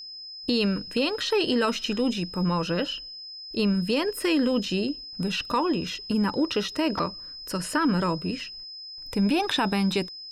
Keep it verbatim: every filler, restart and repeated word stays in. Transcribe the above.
Im większej ilości ludzi pomożesz, im więcej ludzi wyszkolisz i nauczysz tego, co sam robisz, tym większa będzie